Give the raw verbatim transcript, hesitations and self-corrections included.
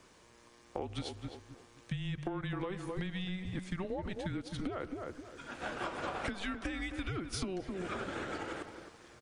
I'll just be a part of your life. Maybe if you don't want me to, that's too bad. Because you're paying me to do it, so...